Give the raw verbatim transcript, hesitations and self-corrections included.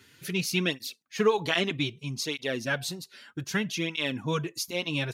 Anthony Simmons should all gain a bit in C J's absence, with Trent Junior and Hood standing out